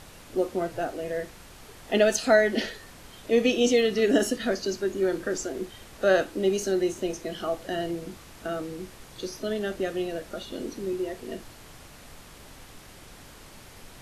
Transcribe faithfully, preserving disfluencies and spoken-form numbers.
look more at that later. I know it's hard. It would be easier to do this if I was just with you in person, but maybe some of these things can help. And um, just let me know if you have any other questions, and maybe I can